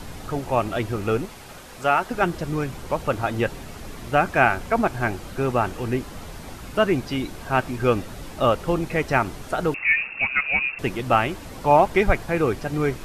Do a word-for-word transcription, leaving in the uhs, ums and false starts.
không còn ảnh hưởng lớn, giá thức ăn chăn nuôi có phần hạ nhiệt, giá cả các mặt hàng cơ bản ổn định. Gia đình chị Hà Thị Hường ở thôn Khe Tràm, xã Đông, tỉnh Yên Bái có kế hoạch thay đổi chăn nuôi